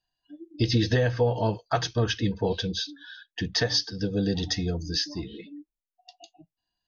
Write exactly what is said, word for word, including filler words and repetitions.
It is therefore of utmost importance to test the validity of this theory.